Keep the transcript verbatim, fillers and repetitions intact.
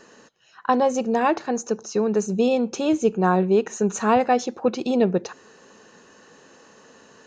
An der Signaltransduktion des W N T-Signalwegs sind zahlreiche Proteine beteiligt.